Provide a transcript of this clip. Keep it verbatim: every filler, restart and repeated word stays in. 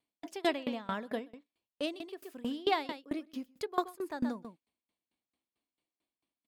പച്ചക്കടയിലെ ആളുകൾ എനിക്ക് ഫ്രീ ആയി ഒരു ഗിഫ്റ്റ് ബോക്സും തന്നു.